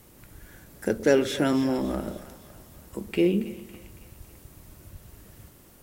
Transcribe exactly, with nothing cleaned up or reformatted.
Kata Samoa, ok?